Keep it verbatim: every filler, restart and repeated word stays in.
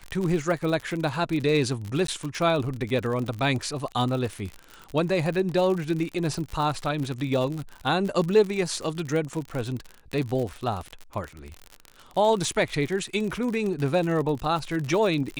to his recollection the happy days of blissful childhood together on the banks of Anna Liffey, when they had indulged in the innocent pastimes of the young, and, oblivious of the dreadful present, they both laughed heartily. All the spectators, including the venerable pastor, joined